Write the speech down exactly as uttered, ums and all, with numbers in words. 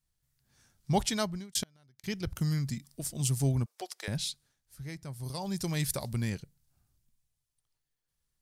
Mocht je nou benieuwd zijn naar de Gridlab community of onze volgende podcast, vergeet dan vooral niet om even te abonneren.